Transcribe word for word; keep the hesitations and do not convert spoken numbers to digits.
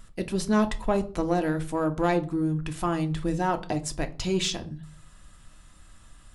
It was not quite the letter for a bridegroom to find without expectation.